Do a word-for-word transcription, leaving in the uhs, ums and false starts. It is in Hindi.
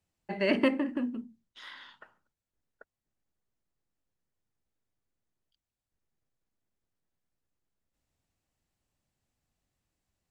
थे।